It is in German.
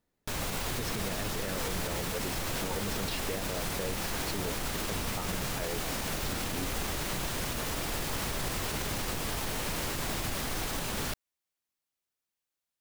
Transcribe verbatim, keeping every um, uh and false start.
Es ging ja eigentlich eher um darum, warum es uns schwerer fällt, zu empfangen als zu geben.